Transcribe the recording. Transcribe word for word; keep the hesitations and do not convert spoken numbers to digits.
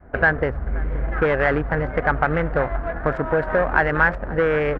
importantes que realizan este campamento, por supuesto, además de